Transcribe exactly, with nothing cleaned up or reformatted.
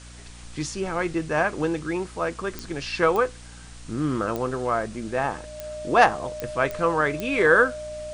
Do you see how I did that? When the green flag clicks, it's going to show it. Hmm, I wonder why I do that. Well, if I come right here,